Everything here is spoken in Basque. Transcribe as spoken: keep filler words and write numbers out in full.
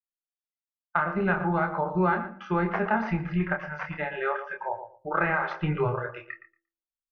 Ardi-larruak orduan zuhaitzetan zintzilikatzen ziren lehortzeko, urrea astindu aurretik.